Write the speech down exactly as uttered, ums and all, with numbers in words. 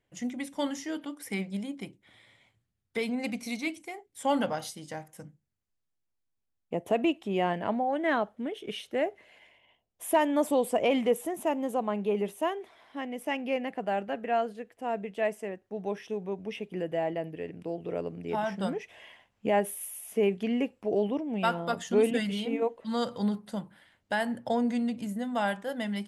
Çünkü biz konuşuyorduk, sevgiliydik. Benimle bitirecektin, sonra başlayacaktın. Ya tabii ki yani, ama o ne yapmış işte, sen nasıl olsa eldesin, sen ne zaman gelirsen, hani sen gelene kadar da birazcık, tabiri caizse, evet, bu boşluğu bu, bu şekilde değerlendirelim, dolduralım diye Pardon. düşünmüş. Ya sevgililik bu olur mu Bak bak, ya? şunu Böyle bir şey söyleyeyim. yok. Bunu unuttum. Ben on günlük iznim vardı.